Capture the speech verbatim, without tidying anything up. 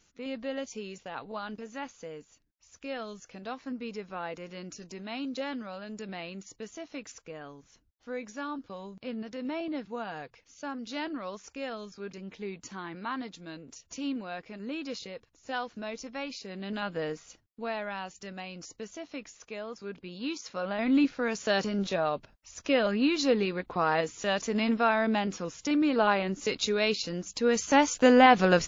The abilities that one possesses. Skills can often be divided into domain-general and domain-specific skills. For example, in the domain of work, some general skills would include time management, teamwork and leadership, self-motivation and others, whereas domain-specific skills would be useful only for a certain job. Skill usually requires certain environmental stimuli and situations to assess the level of